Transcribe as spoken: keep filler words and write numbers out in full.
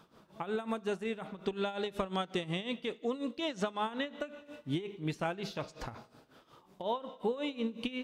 अल्लामा जज़री रहमतुल्लाह अलैह फरमाते हैं कि उनके ज़माने तक ये एक मिसाली शख्स था और कोई इनकी